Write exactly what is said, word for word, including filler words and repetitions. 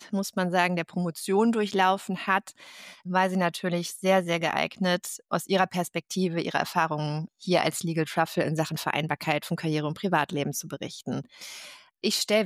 muss man sagen, der Promotion durchlaufen hat, war sie natürlich sehr, sehr geeignet, aus ihrer Perspektive, ihrer Erfahrungen hier als Legal Truffle in Sachen Vereinbarkeit von Karriere und Privatleben zu berichten. Ich stelle